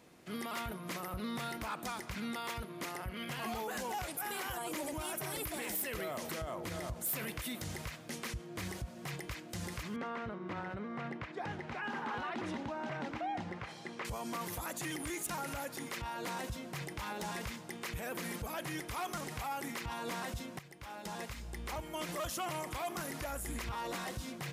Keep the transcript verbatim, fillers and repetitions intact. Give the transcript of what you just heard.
Man, man, man, papa, man, man, man. It's big boy to the beat, listen. Siri, go, go. Siri, kick. Man, man, man. I like you, what I mean. From a party with allergy, allergy, allergy. Everybody come and party, allergy, allergy. Come on, go show, come and jazzy, allergy.